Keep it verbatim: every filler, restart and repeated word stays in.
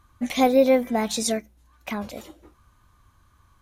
Competitive matches are counted.